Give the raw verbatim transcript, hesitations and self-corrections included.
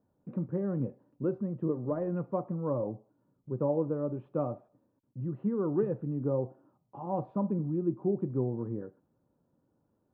comparing it, listening to it right in a fucking row with all of their other stuff, you hear a riff and you go, oh, something really cool could go over here.